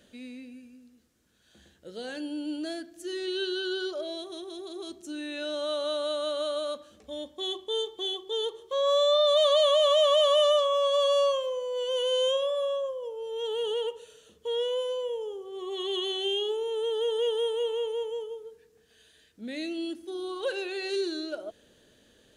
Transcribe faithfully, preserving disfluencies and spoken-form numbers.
غنت الأطيار من فوق